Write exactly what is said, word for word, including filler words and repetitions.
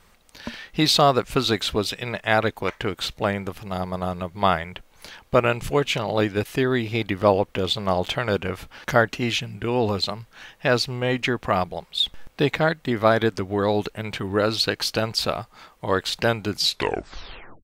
He saw that physics was inadequate to explain the phenomenon of mind, but unfortunately the theory he developed as an alternative, Cartesian dualism, has major problems. Descartes divided the world into res extensa, or extended stuff,